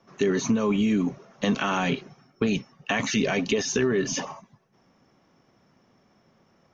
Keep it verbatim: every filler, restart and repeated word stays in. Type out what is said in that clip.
There is no you and I. Wait, actually I guess there is.